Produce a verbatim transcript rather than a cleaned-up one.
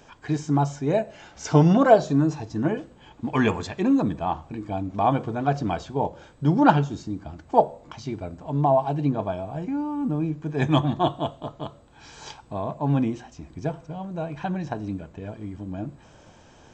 크리스마스에 선물할 수 있는 사진을 올려보자 이런 겁니다. 그러니까 마음에 부담 갖지 마시고 누구나 할 수 있으니까 꼭 하시기 바랍니다. 엄마와 아들인가 봐요. 아유 너무 이쁘대 너무. 어, 어머니 사진 그죠? 죄송합니다. 할머니 사진인 것 같아요. 여기 보면